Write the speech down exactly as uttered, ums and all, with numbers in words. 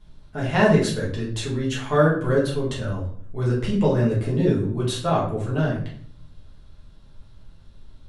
I had expected to reach Hard Bread's Hotel, where the people in the canoe would stop overnight.